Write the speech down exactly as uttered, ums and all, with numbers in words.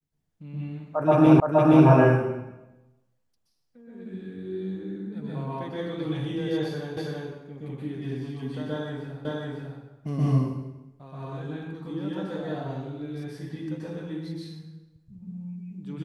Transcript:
Erling Erling Haaland. Mbappe को तो नहीं दिया शायद क्योंकि देसी जीता नहीं था। हम्म हालैंड को दिया था क्या? हालैंड सिटी जीता था लीग।